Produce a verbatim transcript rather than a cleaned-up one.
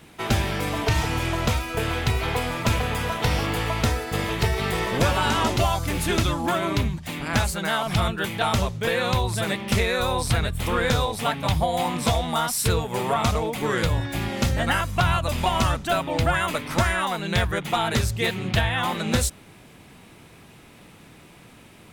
Well, I walk into the room, passing out hundred dollar bills, and it kills and it thrills like the horns on my Silverado grill. And I buy the bar a double round of Crown, and everybody's getting down, and this